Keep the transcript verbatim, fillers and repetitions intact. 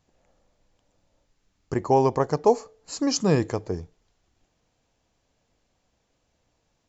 приколы про котов смешные коты